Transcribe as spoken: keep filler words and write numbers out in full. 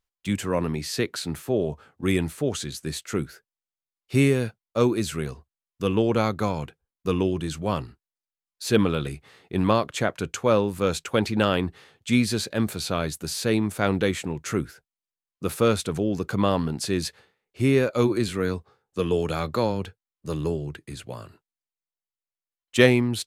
Deuteronomy six and four reinforces this truth. Hear, O Israel, the Lord our God, the Lord is one. Similarly, in Mark chapter twelve, verse twenty-nine, Jesus emphasized the same foundational truth. The first of all the commandments is, Hear, O Israel, the Lord our God, the Lord is one. James